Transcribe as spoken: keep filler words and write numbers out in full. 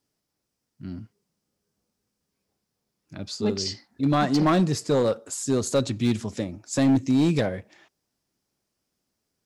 Mm. Absolutely. Which, your mind, your mind is still a, still such a beautiful thing. Same with the ego.